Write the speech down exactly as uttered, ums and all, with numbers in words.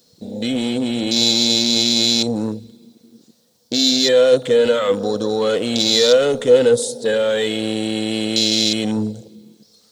الدين إياك نعبد وإياك نستعين